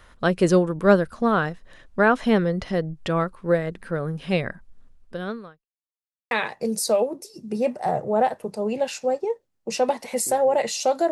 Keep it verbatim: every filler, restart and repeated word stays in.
Like his older brother Clive, Ralph Hammond had dark red curling hair. But unlike السعودي بيبقى ورقته طويلة شوية وشبه تحسها ورق الشجر